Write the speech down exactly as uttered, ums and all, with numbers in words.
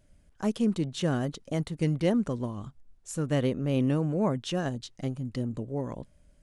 I came to judge and to condemn the law, so that it may no more judge and condemn the world.